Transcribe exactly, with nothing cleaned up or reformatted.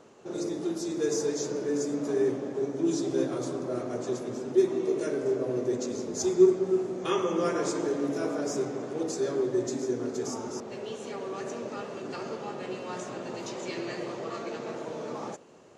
Instituțiile să-și prezinte concluziile asupra acestui subiect, după care voi lua o decizie. Sigur, am onoarea și demnitatea să pot să iau o decizie în acest sens. Demisia o luați în calcul dacă va veni o astfel de decizie nefavorabilă pentru dumneavoastră.